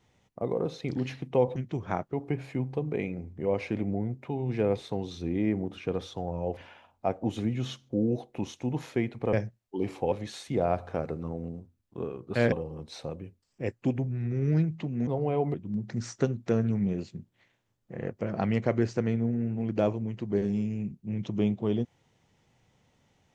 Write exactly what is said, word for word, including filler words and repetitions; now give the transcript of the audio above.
Agora sim, o TikTok Muito rápido. meu perfil também. Eu acho ele muito geração Z, muito geração alfa. A- Os vídeos curtos, tudo feito pra É, ler fora viciar, cara, não ah, é, restaurante, sabe? é tudo muito, muito Não é o meu. rápido, muito instantâneo mesmo. É, pra- a minha cabeça também não, não lidava muito bem, muito bem com ele.